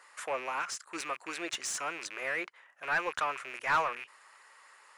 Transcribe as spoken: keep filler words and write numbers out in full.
Before last, Kuzma Kuzmich's son was married, and I looked on from the gallery.